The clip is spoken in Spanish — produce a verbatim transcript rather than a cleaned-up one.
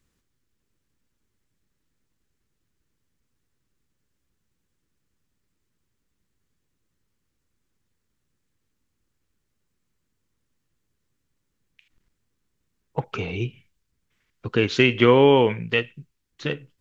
Ok, ok, sí, yo, de- sí,